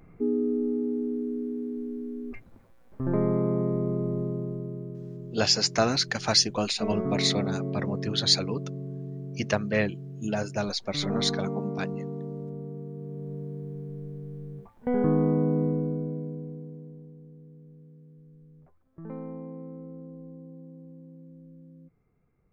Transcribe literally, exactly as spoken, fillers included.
Les estades que faci qualsevol persona per motius de salut i també les de les persones que l'acompanyin.